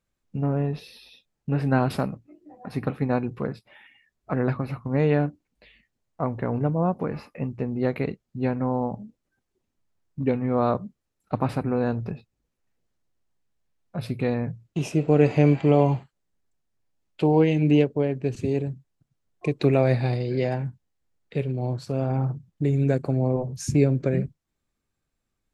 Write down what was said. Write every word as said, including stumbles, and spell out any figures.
no es, no es nada sano. Así que al final, pues, hablé las cosas con ella, aunque aún la amaba, pues entendía que ya no, ya no iba a pasar lo de antes. Así que, Y si, por ejemplo, tú hoy en día puedes decir que tú la ves a ella hermosa, linda como siempre,